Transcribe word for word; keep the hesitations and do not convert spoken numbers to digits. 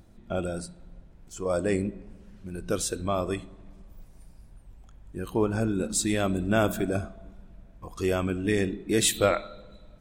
على سؤالين من الدرس الماضي. يقول: هل صيام النافلة وقيام الليل يشفع